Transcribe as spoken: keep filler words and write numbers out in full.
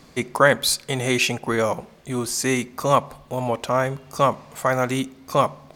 Say cramps in Haitian Creole. You say cramp one more time, cramp. Finally, cramp.